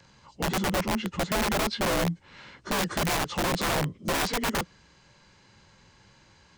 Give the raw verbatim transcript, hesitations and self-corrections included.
어디서나 조금씩 더 새기긴 하지만 그 그게 점점 내 세계가